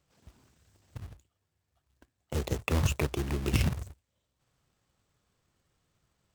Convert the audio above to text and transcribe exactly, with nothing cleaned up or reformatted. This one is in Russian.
Это то, что ты любишь.